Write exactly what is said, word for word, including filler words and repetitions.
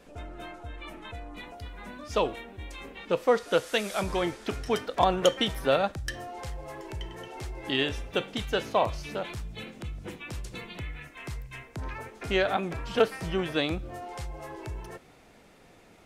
So, the first the thing I'm going to put on the pizza is the pizza sauce. Here I'm just using